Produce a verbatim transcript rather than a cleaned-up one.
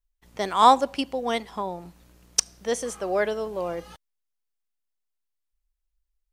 Then all the people went home. This is the word of the Lord.